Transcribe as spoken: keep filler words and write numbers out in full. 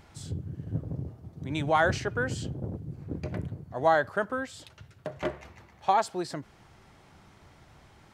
We need wire strippers, our wire crimpers, possibly some